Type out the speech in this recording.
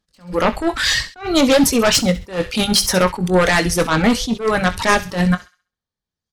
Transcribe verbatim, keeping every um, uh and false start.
w ciągu roku. No mniej więcej właśnie te pięć co roku było realizowanych i były naprawdę na